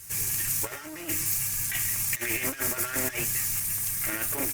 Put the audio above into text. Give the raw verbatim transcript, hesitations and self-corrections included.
Well, I mean, we remember that night, and I come